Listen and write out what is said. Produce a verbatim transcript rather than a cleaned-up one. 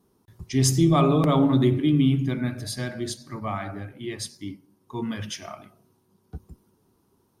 Gestiva allora uno dei primi Internet Service Provider (I S P) commerciali.